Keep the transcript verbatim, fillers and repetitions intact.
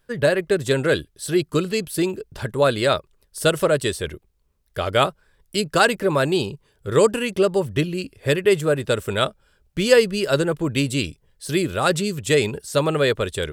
Director general Shri Kuldeep Singh Dhatwalia సరఫరా చేశారు, కాగా ఈ కార్యక్రమాన్ని rotary club of Delhi heritage వారి తరఫున పిఐబి అదనపు డిజి శ్రీ రాజీవ్ జైన్ సమన్వయపరచారు.